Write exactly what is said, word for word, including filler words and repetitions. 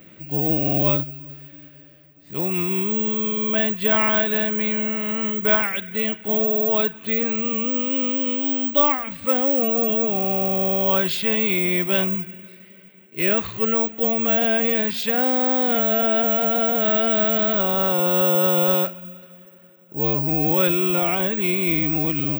قوة ثم جعل من بعد قوة ضعفا وشيبة يخلق ما يشاء وهو العليم القدير.